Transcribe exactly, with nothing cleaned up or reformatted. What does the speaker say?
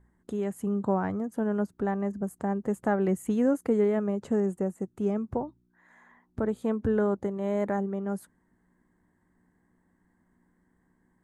aquí a cinco años. Son unos planes bastante establecidos que yo ya me he hecho desde hace tiempo. Por ejemplo, tener al menos